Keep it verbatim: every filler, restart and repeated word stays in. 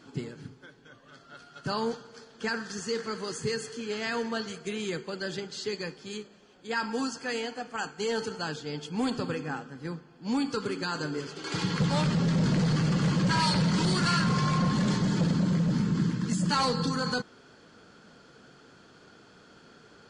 inteiro. Então, quero dizer para vocês que é uma alegria quando a gente chega aqui e a música entra para dentro da gente. Muito obrigada, viu? Muito obrigada mesmo. A altura, está à altura da